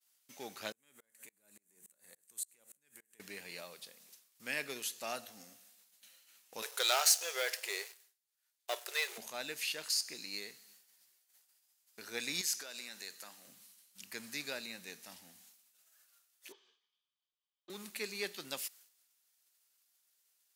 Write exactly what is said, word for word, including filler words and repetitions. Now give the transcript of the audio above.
को घर में बैठ के गाली देता है तो उसके अपने बेटे बेहया हो जाएंगे। मैं अगर उस्ताद हूँ और क्लास में बैठ के अपने मुखालिफ शख्स के लिए गलीज गालियाँ देता हूँ, गंदी गालियाँ देता हूँ, तो उनके लिए तो नफ